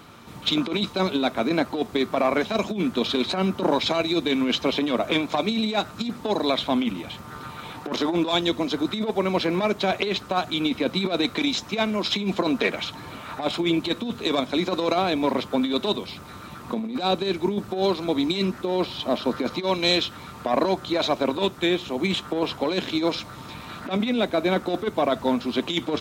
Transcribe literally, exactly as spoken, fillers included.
Sintonizan la cadena COPE para rezar juntos el Santo Rosario de Nuestra Señora, en familia y por las familias. Por segundo año consecutivo ponemos en marcha esta iniciativa de Cristianos sin Fronteras. A su inquietud evangelizadora hemos respondido todos. Comunidades, grupos, movimientos, asociaciones, parroquias, sacerdotes, obispos, colegios. También la cadena COPE para con sus equipos